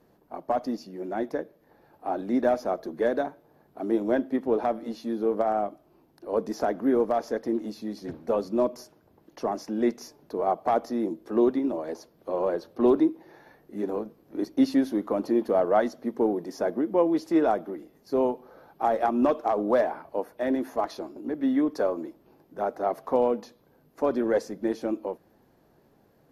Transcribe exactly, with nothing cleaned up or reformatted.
Our party is united. Our leaders are together. I mean, when people have issues over or disagree over certain issues, it does not translate to our party imploding or, es or exploding. You know, issues will continue to arise. People will disagree, but we still agree. So I am not aware of any faction, maybe you tell me, that have called for the resignation of